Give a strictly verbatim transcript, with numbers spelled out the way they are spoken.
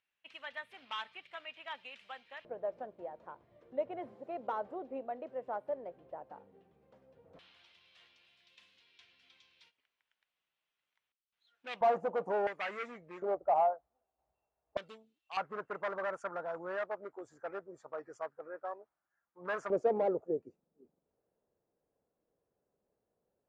की वजह से मार्केट कमेटी का गेट बंद कर प्रदर्शन किया था, लेकिन इसके बावजूद भी मंडी प्रशासन नहीं जागा। बाईस से कुछ बताइए जी, विरोध कहा है, परंतु आठ किलो तिरपाल वगैरह सब लगाए हुए हैं, तो अपनी कोशिश कर रहे हैं, पूरी सफाई के साथ कर रहे हैं काम। मेरी समस्या माल उठने की।